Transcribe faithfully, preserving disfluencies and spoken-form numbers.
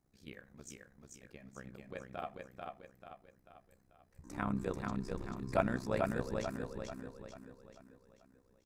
here, here, again, bring the width up, width up, width up, width up, width up. Town Village, Gunners Lake, Gunners Lake, Gunners Lake, Gunners Lake.